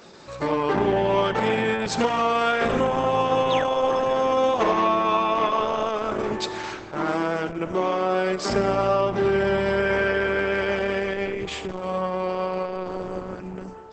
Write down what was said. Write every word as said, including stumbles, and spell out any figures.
The Lord is my light and my salvation.